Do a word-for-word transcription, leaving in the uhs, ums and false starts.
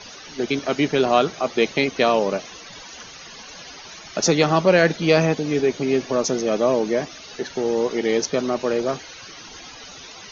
लेकिन अभी फ़िलहाल अब देखें क्या हो रहा है। अच्छा यहाँ पर ऐड किया है तो ये देखें ये थोड़ा सा ज़्यादा हो गया है, इसको इरेज़ करना पड़ेगा।